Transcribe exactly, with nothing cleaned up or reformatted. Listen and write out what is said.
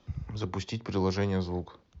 запустить приложение звук